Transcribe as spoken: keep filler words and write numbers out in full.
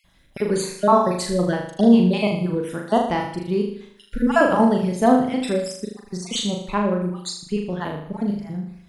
It was folly to elect any man who would forget that duty, promote only his own interests through the position of power to which the people had appointed him,